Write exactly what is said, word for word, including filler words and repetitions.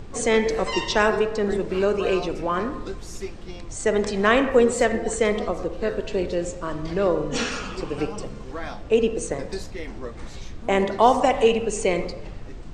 percent of the child victims were below the age of one. seventy-nine point seven percent of the perpetrators are known to the victim. eighty percent. And of that eighty percent,